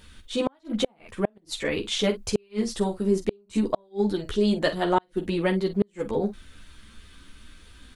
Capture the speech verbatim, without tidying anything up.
She might object, remonstrate, shed tears, talk of his being too old, and plead that her life would be rendered miserable.